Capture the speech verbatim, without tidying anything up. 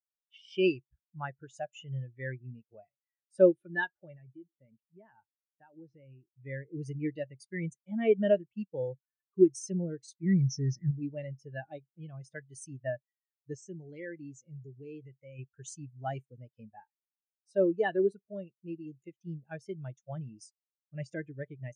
shape my perception in a very unique way. So from that point, I did think, yeah, that was a very, it was a near-death experience, and I had met other people who had similar experiences, and we went into the, I, you know, I started to see the, the similarities in the way that they perceived life when they came back. So yeah, there was a point maybe in fifteen, I was in my twenties, when I started to recognize,